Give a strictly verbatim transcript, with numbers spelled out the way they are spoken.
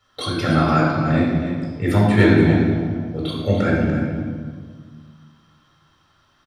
votre camarade même, éventuellement votre compagnon.